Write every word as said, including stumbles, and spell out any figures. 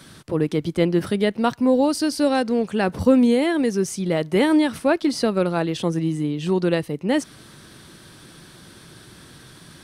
Pour le capitaine de frégate Marc Moreau, ce sera donc la première, mais aussi la dernière fois qu'il survolera les Champs-Élysées, jour de la fête nationale.